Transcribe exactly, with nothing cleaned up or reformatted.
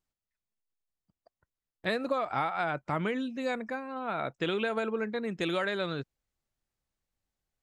ఎందుకో ఆహ్, ఆహ్, తమిళ్‌ది గనక తెలుగులో అవైలబుల్ అంటే నేను తెలుగు ఆడియోలోనే